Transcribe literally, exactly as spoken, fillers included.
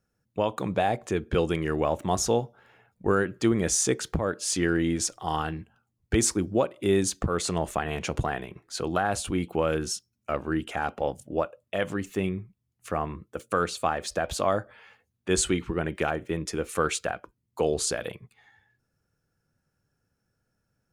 Welcome back to Building Your Wealth Muscle. We're doing a six-part series on basically what is personal financial planning. So last week was a recap of what everything from the first five steps are. This week, we're going to dive into the first step, goal setting.